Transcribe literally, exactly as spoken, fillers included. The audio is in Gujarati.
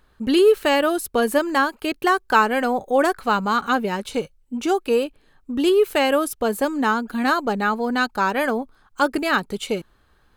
બ્લિફેરોસ્પઝમના કેટલાક કારણો ઓળખવામાં આવ્યા છે, જોકે બ્લિફેરોસ્પઝમના ઘણા બનાવોના કારણો અજ્ઞાત છે.